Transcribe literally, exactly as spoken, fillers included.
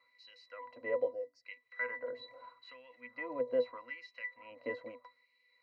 system to be able to escape predators. So what we do with this release technique is we